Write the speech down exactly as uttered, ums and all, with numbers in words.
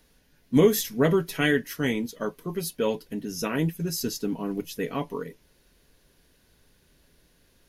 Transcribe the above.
Most rubber-tired trains are purpose-built and designed for the system on which they operate.